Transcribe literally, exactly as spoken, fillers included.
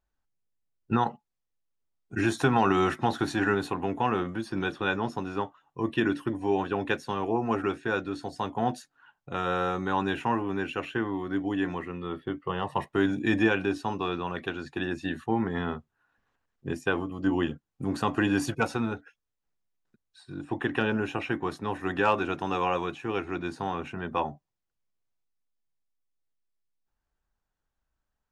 Non, justement, le, je pense que si je le mets sur le bon coin, le but c'est de mettre une annonce en disant, OK, le truc vaut environ quatre cents euros, moi je le fais à deux cent cinquante, euh, mais en échange, vous venez le chercher, vous vous débrouillez. Moi, je ne fais plus rien. Enfin, je peux aider à le descendre dans la cage d'escalier s'il faut, mais, euh, mais c'est à vous de vous débrouiller. Donc c'est un peu l'idée. Si personne, il faut que quelqu'un vienne le chercher, quoi. Sinon, je le garde et j'attends d'avoir la voiture et je le descends euh, chez mes parents.